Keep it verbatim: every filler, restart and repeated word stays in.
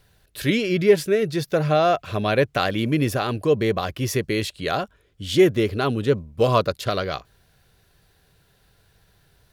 Three idiots نے جس طرح ہمارے تعلیمی نظام کو بے باکی سے پیش کیا یہ دیکھنا مجھے بہت اچھا لگا۔